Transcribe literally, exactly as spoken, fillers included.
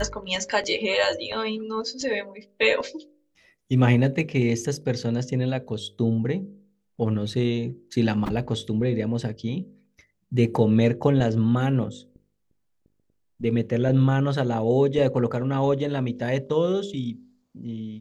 comidas callejeras y ay no, eso se ve muy feo. Imagínate que estas personas tienen la costumbre, o no sé si la mala costumbre diríamos aquí, de comer con las manos, de meter las manos a la olla, de colocar una olla en la mitad de todos y, y